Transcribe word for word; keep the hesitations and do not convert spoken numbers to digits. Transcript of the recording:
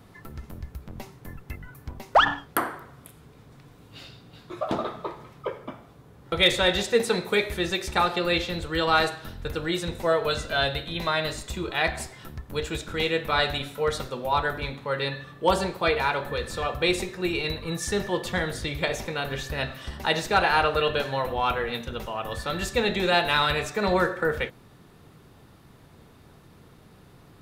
Okay, so I just did some quick physics calculations, realized that the reason for it was uh, the E minus two x, which was created by the force of the water being poured in, wasn't quite adequate. So basically, in, in simple terms, so you guys can understand, I just gotta add a little bit more water into the bottle. So I'm just gonna do that now, and it's gonna work perfect.